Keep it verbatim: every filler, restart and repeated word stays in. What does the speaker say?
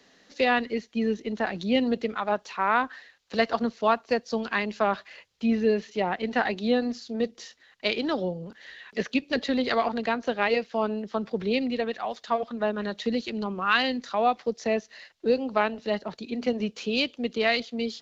Insofern ist dieses Interagieren mit dem Avatar vielleicht auch eine Fortsetzung einfach dieses ja, Interagierens mit Erinnerungen. Es gibt natürlich aber auch eine ganze Reihe von, von Problemen, die damit auftauchen, weil man natürlich im normalen Trauerprozess irgendwann vielleicht auch die Intensität, mit der ich mich